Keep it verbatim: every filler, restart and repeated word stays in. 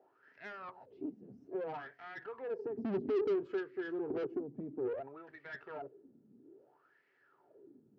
Ow, Jesus. All right, uh, go get a six in the street and search for your little virtual people, and we'll be back here on